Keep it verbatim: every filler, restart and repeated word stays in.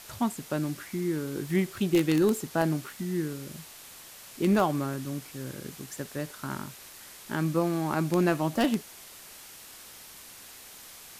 c'est pas non plus, euh, vu le prix des vélos, c'est pas non plus euh, énorme, donc, euh, donc ça peut être un, un, bon, un bon avantage.